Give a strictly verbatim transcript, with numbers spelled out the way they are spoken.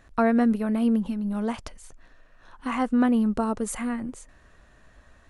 I remember your naming him in your letters. I have money in Barbara's hands.